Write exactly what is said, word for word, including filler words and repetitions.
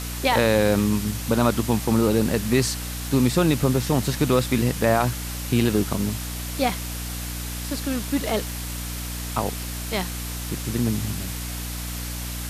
Ja. Øhm, hvordan var du formuleret den? At hvis du er misundelig på en person, så skal du også ville være hele vedkommende. Ja. Så skal du bytte alt. Au. Ja. Det, det vil man ikke.